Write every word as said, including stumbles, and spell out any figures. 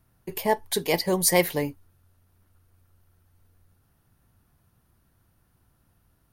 a cab to get home safely.